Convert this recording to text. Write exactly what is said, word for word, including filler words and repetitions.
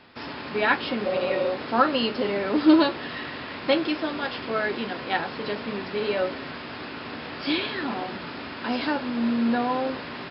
reaction video for me to do. Thank you so much for, you know, yeah, suggesting this video. Damn, I have no